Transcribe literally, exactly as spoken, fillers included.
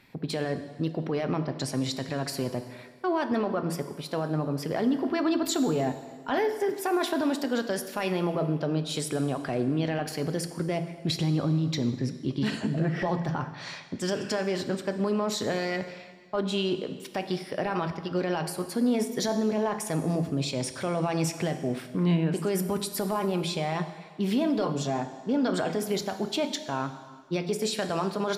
kupić, ale nie kupuję. Mam tak czasami, że się tak relaksuję, tak to ładne mogłabym sobie kupić, to ładne mogłabym sobie, ale nie kupuję, bo nie potrzebuję. Ale sama świadomość tego, że to jest fajne i mogłabym to mieć, jest dla mnie okej. Okay. Mnie relaksuje, bo to jest kurde myślenie o niczym, bo to jest jakaś głupota. Trzeba, wiesz, na przykład mój mąż e, chodzi w takich ramach takiego relaksu, co nie jest żadnym relaksem, umówmy się, scrollowanie sklepów. Nie jest. Tylko jest bodźcowaniem się i wiem dobrze, wiem dobrze, ale to jest, wiesz, ta ucieczka. Jak jesteś świadoma, to możesz